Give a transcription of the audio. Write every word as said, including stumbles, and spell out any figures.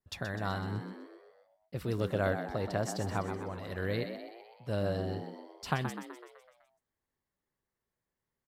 turn, turn on, if we look at our playtest and how we want to iterate, the times